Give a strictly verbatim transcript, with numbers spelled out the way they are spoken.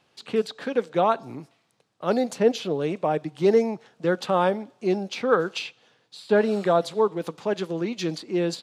kids could have gotten unintentionally by beginning their time in church studying God's Word with a pledge of allegiance is